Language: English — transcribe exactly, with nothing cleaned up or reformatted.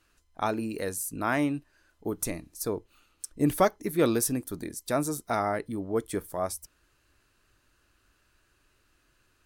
early as nine or ten. So, in fact, if you're listening to this, chances are you watch your fast